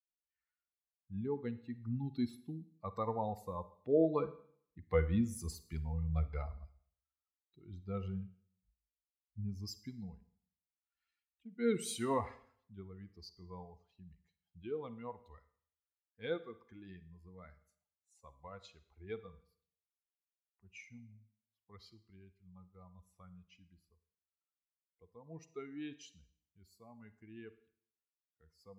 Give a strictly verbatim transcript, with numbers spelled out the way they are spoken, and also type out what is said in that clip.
Легонький гнутый стул оторвался от пола и повис за спиной Нагана. То есть даже не за спиной. «Теперь все», — деловито сказал химик. «Дело мертвое. Этот клей называется собачья преданность». «Почему?» — спросил приятель Нагана Саня Чибисов. «Потому что вечный и самый крепкий, как собака».